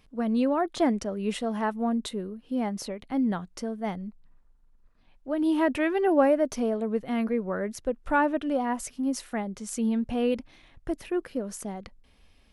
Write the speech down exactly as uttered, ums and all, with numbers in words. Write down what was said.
"When you are gentle, you shall have one too," he answered, "and not till then." When he had driven away the tailor with angry words, but privately asking his friend to see him paid, Petruchio said,